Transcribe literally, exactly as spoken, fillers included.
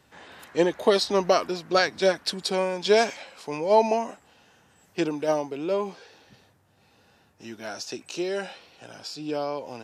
Any question about this Blackjack two-ton jack from Walmart, hit them down below. You guys take care, and I'll see y'all on